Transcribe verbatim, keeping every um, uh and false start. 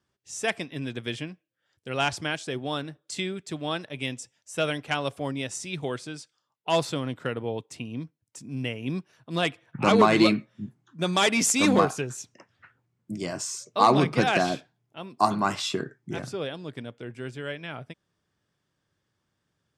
second in the division. Their last match, they won two to one against Southern California Seahorses, also an incredible team to name. I'm like, the I would mighty, lo- the mighty Seahorses. The, yes, oh I would gosh. put that I'm, on I'm, my shirt. Yeah. Absolutely, I'm looking up their jersey right now. I think.